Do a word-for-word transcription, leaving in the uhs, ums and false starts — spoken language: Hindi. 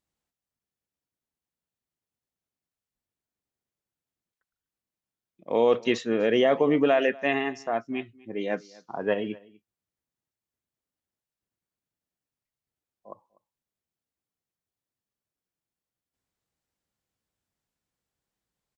और किस रिया को भी बुला लेते हैं साथ में, रिया आ जाएगी।